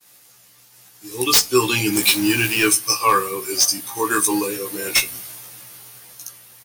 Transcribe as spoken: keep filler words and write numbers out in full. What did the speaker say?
The oldest building in the community of Pajaro is the Porter Vallejo Mansion.